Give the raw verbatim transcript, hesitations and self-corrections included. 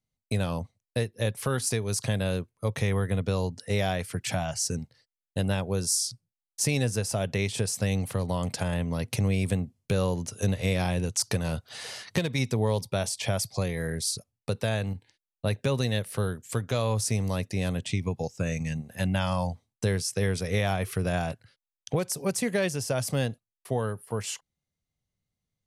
you know, at, at first it was kind of, okay, we're going to build A I for chess. And, and that was seen as this audacious thing for a long time. Like, can we even build an A I that's going to, going to beat the world's best chess players? But then like building it for, for Go seemed like the unachievable thing. And, and now there's, there's A I for that. What's, what's your guys' assessment for, for